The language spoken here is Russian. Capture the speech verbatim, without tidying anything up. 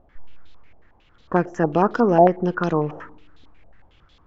как собака лает на коров.